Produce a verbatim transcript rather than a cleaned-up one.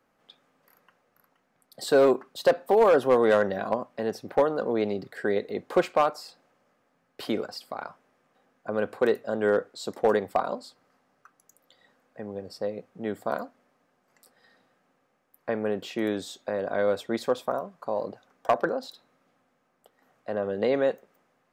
So step four is where we are now, and it's important that we need to create a pushbots plist file. I'm going to put it under supporting files. I'm going to say new file. I'm going to choose an iOS resource file called property list, and I'm going to name it